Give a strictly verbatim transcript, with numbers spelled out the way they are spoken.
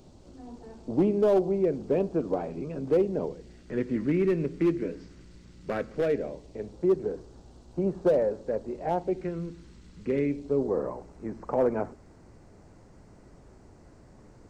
We know we invented writing, and they know it. And if you read in the Phaedrus by Plato, in Phaedrus, he says that the Africans gave the world. He's calling us